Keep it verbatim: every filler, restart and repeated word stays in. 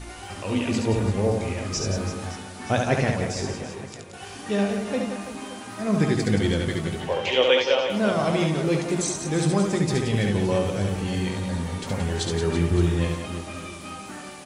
Oh yeah. These open world games, and I, I can't wait to see it. Yeah, I, I don't think it's going to be that big of a departure. You don't think so? No, I mean, like, it's there's one thing taking a beloved I P and then twenty years later rebooting it.